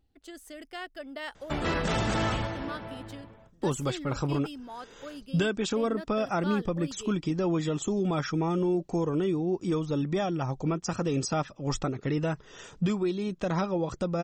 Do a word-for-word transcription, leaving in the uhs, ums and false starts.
च सिड़कै कंढै धमाके च اوس بشپړ خبرونه د پېښور په آرمي پبلک سکول کې د وژل شوو ماشومانو کورنیو یو ځل بیا له حکومت څخه د انصاف غوښتنه کړې ده. دوی ویلي تر هغه وخته به